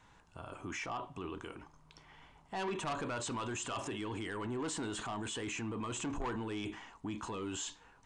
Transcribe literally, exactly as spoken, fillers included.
uh, who shot Blue Lagoon. And we talk about some other stuff that you'll hear when you listen to this conversation, but most importantly, we close